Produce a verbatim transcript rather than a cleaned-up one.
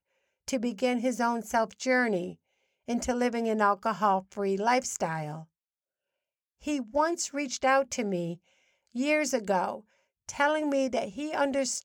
to begin his own self-journey into living an alcohol-free lifestyle. He once reached out to me years ago, telling me that he understood